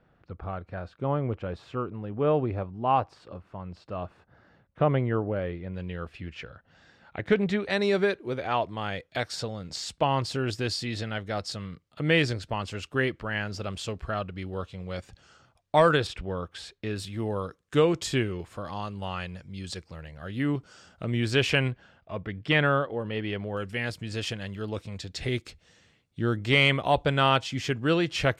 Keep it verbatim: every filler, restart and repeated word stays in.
the podcast going, which I certainly will. We have lots of fun stuff coming your way in the near future. I couldn't do any of it without my excellent sponsors this season. I've got some amazing sponsors, great brands that I'm so proud to be working with. ArtistWorks is your go-to for online music learning. Are you a musician, a beginner, or maybe a more advanced musician, and you're looking to take your game up a notch? You should really check